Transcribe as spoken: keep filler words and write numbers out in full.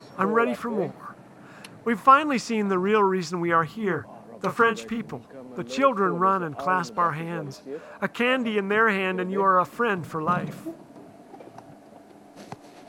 I'm ready for more. We've finally seen the real reason we are here, the French people. The children run and clasp our hands, a candy in their hand, and you are a friend for life.